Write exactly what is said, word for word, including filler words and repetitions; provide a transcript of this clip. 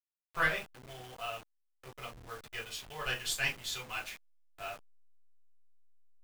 pray, and we'll uh, open up the word together. So, Lord, I just thank you so much. Uh,